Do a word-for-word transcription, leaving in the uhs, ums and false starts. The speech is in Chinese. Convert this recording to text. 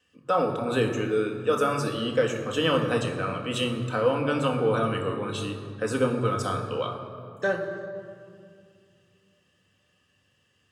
但我同时也觉得要这样子一一概全，好像有点太简单了。毕竟台湾跟中国还有美国的关系，还是跟乌克兰差很多啊。但